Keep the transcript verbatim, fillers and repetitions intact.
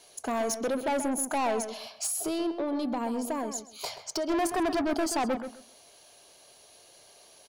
skies, butterflies in skies, seen only by his eyes. Steadiness का मतलब होता है साबित